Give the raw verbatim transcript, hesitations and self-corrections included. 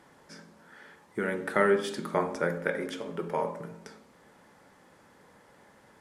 You're encouraged to contact the H R department.